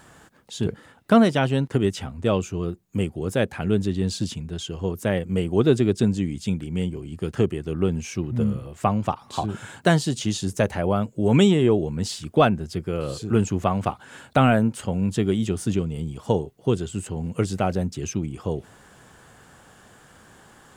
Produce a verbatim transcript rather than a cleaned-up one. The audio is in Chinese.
是，刚才嘉轩特别强调说，美国在谈论这件事情的时候，在美国的这个政治语境里面有一个特别的论述的方法。嗯、好，是但是其实在台湾，我们也有我们习惯的这个论述方法。当然，从这个一九四九年以后，或者是从二次大战结束以后，